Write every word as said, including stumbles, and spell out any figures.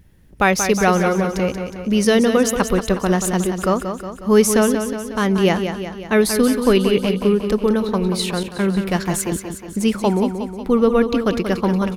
Percy ব্ৰাউনৰ মতে বিজয়নগৰ স্থাপত্যকলা চালুক্য, হৈসল, পাণ্ডিয়া আৰু চোল শৈলীৰ এক গুৰুত্বপূৰ্ণ সংমিশ্ৰণ আৰু বিকাশ আছিল, যিসমূহ পূৰ্বৱৰ্তী শতিকাসমূহত